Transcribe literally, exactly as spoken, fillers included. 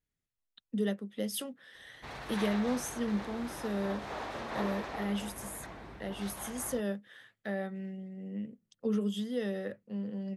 de la population. Également, si on pense, heu heu, à la justice. La justice, heu, hem, aujourd'hui, heu, on on